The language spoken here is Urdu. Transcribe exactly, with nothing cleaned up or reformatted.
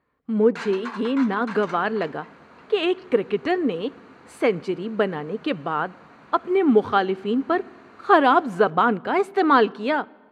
مجھے یہ ناگوار لگا کہ ایک کرکٹر نے سنچری بنانے کے بعد اپنے مخالفین پر خراب زبان کا استعمال کیا۔